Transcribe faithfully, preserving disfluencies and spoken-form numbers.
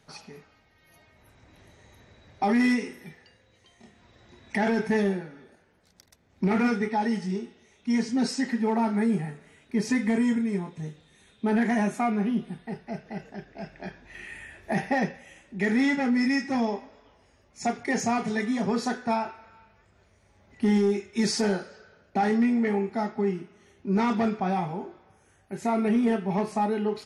अभी कह रहे थे नोडल अधिकारी जी कि इसमें सिख जोड़ा नहीं है, कि सिख गरीब नहीं होते। मैंने कहा ऐसा नहीं है। गरीब अमीरी तो सबके साथ लगी। हो सकता कि इस टाइमिंग में उनका कोई ना बन पाया हो, ऐसा नहीं है। बहुत सारे लोग